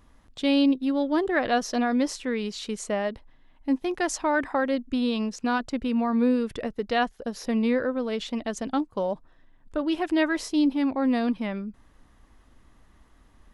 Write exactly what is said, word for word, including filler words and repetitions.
"Jane, you will wonder at us and our mysteries," she said, "and think us hard-hearted beings not to be more moved at the death of so near a relation as an uncle, but we have never seen him or known him."